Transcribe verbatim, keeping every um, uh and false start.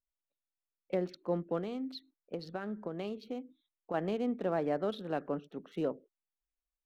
Els components es van conèixer quan eren treballadors de la construcció.